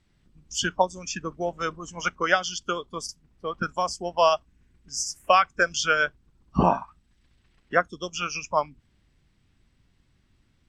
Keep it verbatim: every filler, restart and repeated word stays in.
przychodzą ci do głowy, być może kojarzysz to, to, to, te dwa słowa z faktem, że ah, jak to dobrze, że już mam